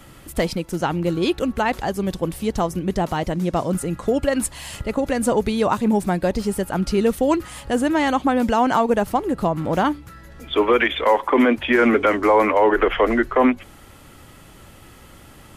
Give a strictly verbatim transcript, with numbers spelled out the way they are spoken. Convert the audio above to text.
Technik zusammengelegt und bleibt also mit rund viertausend Mitarbeitern hier bei uns in Koblenz. Der Koblenzer O B Joachim Hofmann-Göttich ist jetzt am Telefon. Da sind wir ja nochmal mit dem blauen Auge davongekommen, oder? So würde ich es auch kommentieren, mit einem blauen Auge davongekommen.